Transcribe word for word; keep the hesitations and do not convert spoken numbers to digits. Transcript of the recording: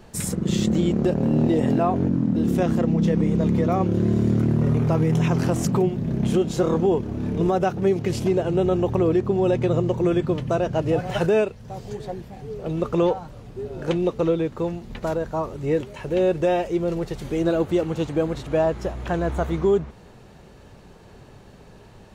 شديد اللي على الفاخر متابعينا الكرام، يعني بطبيعه الحال خاصكم تجوا تجربوه. المذاق ما يمكنش لينا اننا ننقلوه لكم، ولكن غنقلوا لكم بالطريقه ديال التحضير. ننقلوا غنقلوا لكم الطريقه ديال التحضير. دائما متتبعينا الاوفياء، متتبعين متتبعات قناه صافي جود.